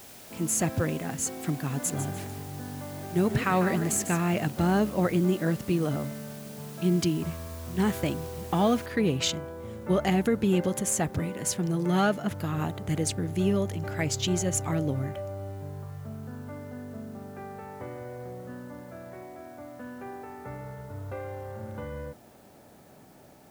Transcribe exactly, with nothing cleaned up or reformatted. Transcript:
can separate us from God's love. No power in the sky above or in the earth below. Indeed, nothing in all of creation will ever be able to separate us from the love of God that is revealed in Christ Jesus our Lord.